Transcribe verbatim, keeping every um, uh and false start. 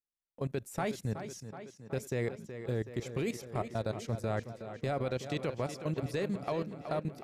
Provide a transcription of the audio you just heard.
und bezeichnet, dass der äh, Gesprächspartner dann schon sagt, ja, aber da steht doch was, und im selben Abend